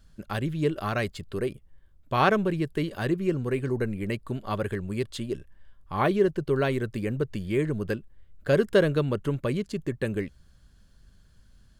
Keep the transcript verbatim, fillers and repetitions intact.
அறிவியல் ஆராய்ச்சித் துறை, பாரம்பரியத்தை அறிவியல் முறைகளுடன் இணைக்கும் அவர்கள் முயற்சியில் ஆயிரத்து தொள்ளாயிரத்து எண்பத்து ஏழு முதல் கருத்தரங்கம் மற்றும் பயிற்சித் திட்டங்கள்